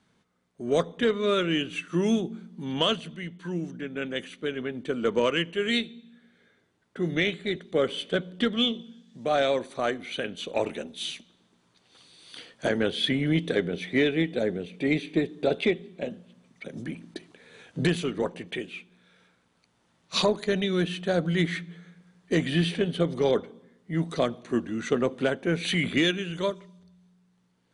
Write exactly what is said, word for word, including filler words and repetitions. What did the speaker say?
Whatever is true must be proved in an experimental laboratory to make it perceptible by our five sense organs. I must see it, I must hear it, I must taste it, touch it, and breathe it. This is what it is. How can you establish existence of God? You can't produce on a platter, see, here is God.